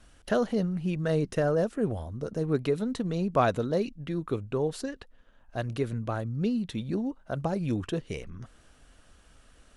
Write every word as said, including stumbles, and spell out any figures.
Tell him he may tell everyone that they were given to me by the late Duke of Dorset, and given by me to you, and by you to him."